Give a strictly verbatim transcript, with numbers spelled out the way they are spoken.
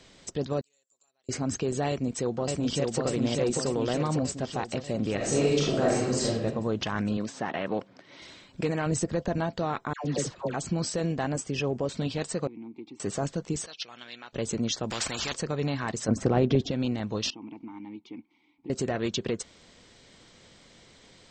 predvodio islamske zajednice u Bosni i Hercegovini Reisul Ulema Mustafa Efendija Sejić u Gaziantepskoj džamiji u Sarajevu. Generalni sekretar NATO-a Anders Rasmussen danas stiže u Bosnu i Hercegovinu gdje će se sastati sa članovima predsjedništva Bosne i Hercegovine Harisom Silajdžićem i Nebojšom Radmanovićem. Predsjedavajući predsjednik